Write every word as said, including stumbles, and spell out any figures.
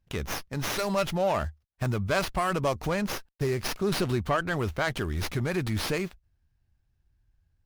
kits, and so much more. And the best part about Quince, they exclusively partner with factories committed to safe,